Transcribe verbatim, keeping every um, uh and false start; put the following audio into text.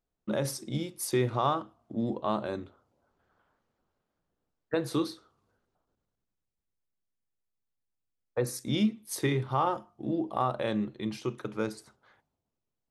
S I C H U A N. Kennst du's? S I C H U A N in Stuttgart West.